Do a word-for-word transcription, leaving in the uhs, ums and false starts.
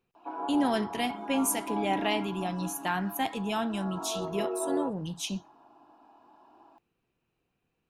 Inoltre, pensa che gli arredi di ogni stanza e di ogni omicidio sono unici.